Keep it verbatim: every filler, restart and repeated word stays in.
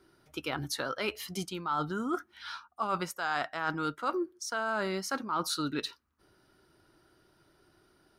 de gerne have tørret af, fordi de er meget hvide, og hvis der er noget på dem, så, øh, så er det meget tydeligt.